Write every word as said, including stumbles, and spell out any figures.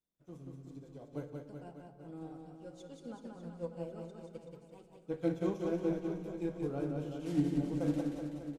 有福島との教会を少しでください。